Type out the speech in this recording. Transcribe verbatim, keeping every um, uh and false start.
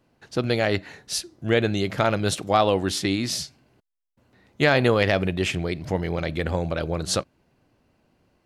something I read in The Economist while overseas. Yeah, I knew I'd have an edition waiting for me when I get home, but I wanted something